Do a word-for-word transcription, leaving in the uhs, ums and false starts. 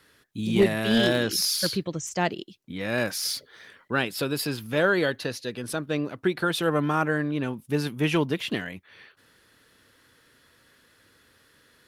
yes. would be for people to study. Yes. Right. So this is very artistic and something, a precursor of a modern, you know, vis- visual dictionary.